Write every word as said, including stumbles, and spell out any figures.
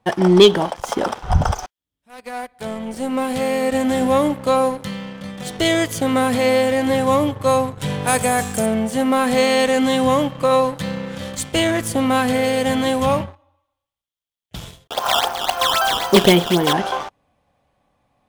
negozio. I got guns in my head and they won't go. Spirits in my head and they won't go. I got guns in my head and they won't go. Spirits in my head and they won't. Опять малять.